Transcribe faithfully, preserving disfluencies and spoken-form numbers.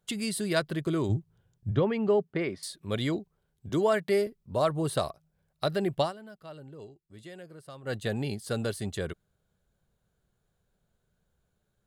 Portuguese యాత్రికులు Domingo face మరియు Duarte Barbosa అతని పాలనా కాలంలో విజయనగర సామ్రాజ్యాన్ని సందర్శించారు.